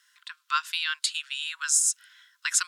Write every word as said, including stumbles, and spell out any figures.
Buffy on T V was like some